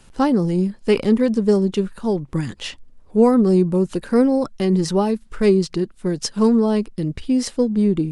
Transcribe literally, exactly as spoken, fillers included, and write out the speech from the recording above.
Finally, they entered the village of Cold Branch. Warmly, both the colonel and his wife praised it for its homelike and peaceful beauty.